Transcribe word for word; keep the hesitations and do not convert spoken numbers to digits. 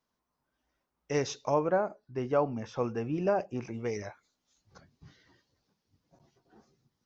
És obra de Jaume Soldevila i Ribera.